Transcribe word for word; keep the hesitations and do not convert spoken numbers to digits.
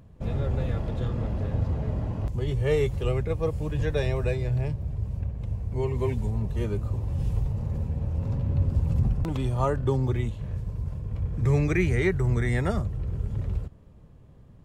करना यहाँ पे जाम लगता है भाई। है एक किलोमीटर पर पूरी चढ़ाइयाँ वढ़ाइयाँ हैं, गोल गोल घूम के देखो। विहार डूंगरी, डूंगरी है ये, डूंगरी है ना।